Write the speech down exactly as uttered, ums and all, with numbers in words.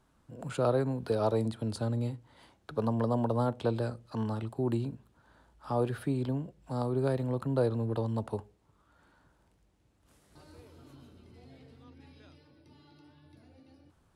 ഉഷാറായിരുന്നു. Arrangements ആണെങ്കിൽ ഇതിപ്പോൾ നമ്മൾ നമ്മുടെ നാട്ടിലല്ല, എന്നാൽ കൂടി ആ ഒരു ഫീലും ആ ഒരു കാര്യങ്ങളൊക്കെ ഉണ്ടായിരുന്നു ഇവിടെ വന്നപ്പോൾ.